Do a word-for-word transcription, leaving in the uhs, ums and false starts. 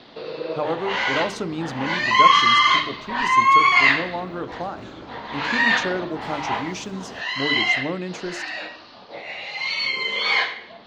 However, it also means many deductions people previously took will no longer apply, including charitable contributions, mortgage loan interest,